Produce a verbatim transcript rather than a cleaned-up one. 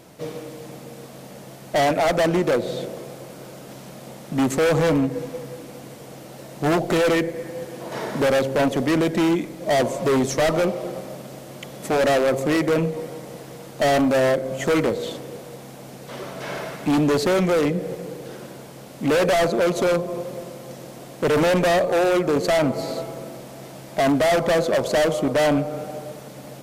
and other leaders before him who carried the responsibility of the struggle for our freedom on their shoulders. In the same way, let us also remember all the sons and daughters of South Sudan